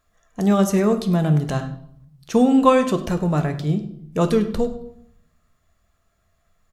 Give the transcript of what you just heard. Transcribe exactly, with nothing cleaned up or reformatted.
안녕하세요, 김하나입니다. 좋은 걸 좋다고 말하기, 여둘톡.